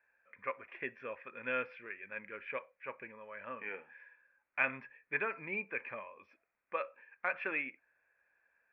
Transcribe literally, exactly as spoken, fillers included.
drop the kids off at the nursery and then go shop shopping on the way home. Yeah. And they don't need the cars, but actually,